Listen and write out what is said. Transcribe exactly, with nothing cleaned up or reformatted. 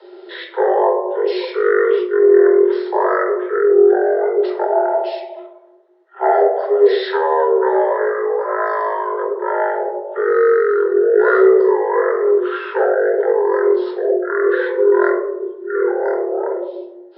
Start the system fighting on task. How concerned are you about being lingering, shouldering for this land you are worth?